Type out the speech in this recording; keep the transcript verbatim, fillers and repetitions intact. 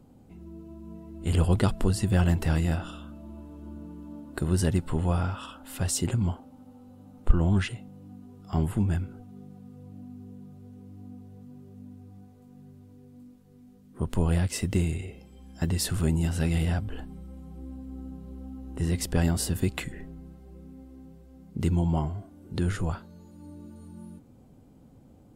et le regard posé vers l'intérieur que vous allez pouvoir facilement plonger en vous-même. Vous pourrez accéder à des souvenirs agréables, des expériences vécues, des moments de joie.